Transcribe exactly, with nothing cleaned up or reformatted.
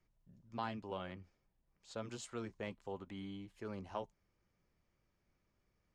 mind-blowing. So I'm just really thankful to be feeling healthy.